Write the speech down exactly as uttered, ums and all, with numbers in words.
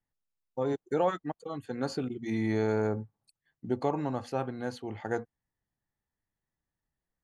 طيب ايه رأيك مثلا في الناس اللي بي... بيقارنوا نفسها بالناس والحاجات دي؟